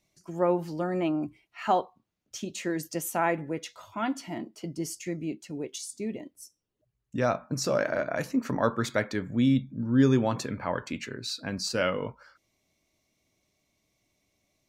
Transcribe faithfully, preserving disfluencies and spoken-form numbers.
Grove Learning help teachers decide which content to distribute to which students? Yeah. And so I, I think from our perspective, we really want to empower teachers. And so